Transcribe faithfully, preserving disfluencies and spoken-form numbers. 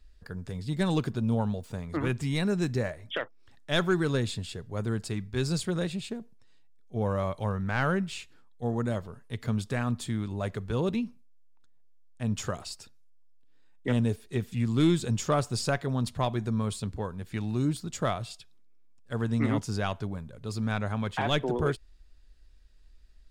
and things. You're going to look at the normal things. Mm-hmm. But at the end of the day, sure. every relationship, whether it's a business relationship or a, or a marriage or whatever, it comes down to likability and trust. Yep. And if, if you lose and trust, the second one's probably the most important. If you lose the trust, everything mm-hmm. else is out the window. It doesn't matter how much you Absolutely. like the person.